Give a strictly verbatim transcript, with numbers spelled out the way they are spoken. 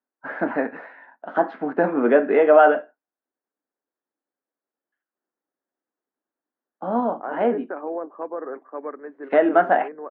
محدش مهتم بجد، ايه يا جماعه ده؟ اه عادي. هو الخبر الخبر نزل تخيل مثلا